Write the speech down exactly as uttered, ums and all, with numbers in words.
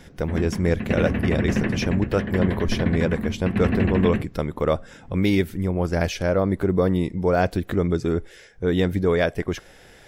hogy ez miért kellett ilyen részletesen mutatni, amikor semmi érdekes nem történt. Gondolok itt, amikor a, a mév nyomozására, ami körülbelül annyiból állt, hogy különböző uh, ilyen videójátékos